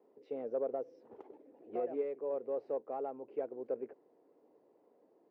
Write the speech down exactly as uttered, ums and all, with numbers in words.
अच्छे हैं, जबरदस्त। ये भी एक और दोस्तों काला मुखिया कबूतर दिखा